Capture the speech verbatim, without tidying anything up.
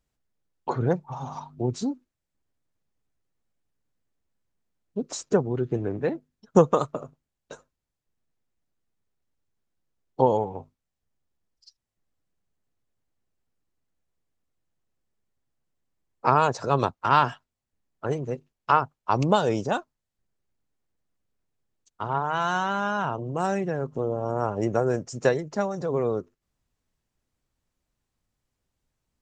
그래? 아, 뭐지? 어, 진짜 모르겠는데? 어, 어. 아, 잠깐만. 아, 아닌데. 아, 안마의자? 아, 안마의자였구나. 아니, 나는 진짜 일 차원적으로,